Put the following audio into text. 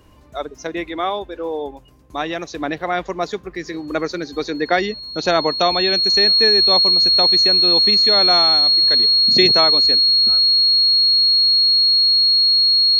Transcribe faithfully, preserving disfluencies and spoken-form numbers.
se habría quemado, pero más allá no se maneja más información porque dice que una persona en situación de calle, no se han aportado mayor antecedentes, de todas formas se está oficiando de oficio a la Fiscalía. Sí, estaba consciente.